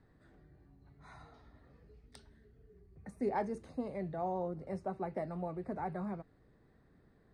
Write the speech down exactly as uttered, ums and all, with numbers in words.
See, I just can't indulge in stuff like that no more because I don't have a